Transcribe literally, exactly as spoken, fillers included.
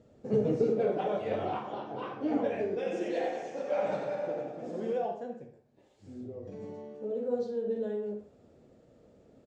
It's really authentic. Really goes a bit like